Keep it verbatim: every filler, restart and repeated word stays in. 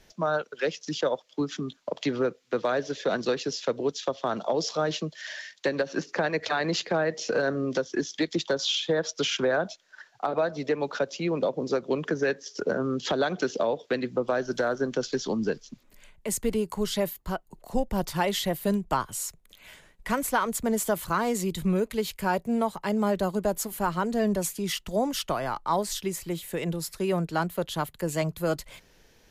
mal rechtssicher auch prüfen, ob die Be- Beweise für ein solches Verbotsverfahren ausreichen. Denn das ist keine Kleinigkeit, ähm, das ist wirklich das schärfste Schwert. Aber die Demokratie und auch unser Grundgesetz ähm, verlangt es auch, wenn die Beweise da sind, dass wir es umsetzen. S P D-Co-Parteichefin Baas. Kanzleramtsminister Frey sieht Möglichkeiten, noch einmal darüber zu verhandeln, dass die Stromsteuer ausschließlich für Industrie und Landwirtschaft gesenkt wird.